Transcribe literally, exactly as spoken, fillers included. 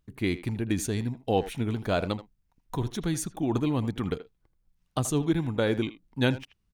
കേക്കിന്റെ ഡിസൈനും ഓപ്ഷനുകളും കാരണം കുറച്ച് പൈസ കൂടുതൽ വന്നിട്ടുണ്ട്. അസൗകര്യമുണ്ടായതിൽ ഞാൻ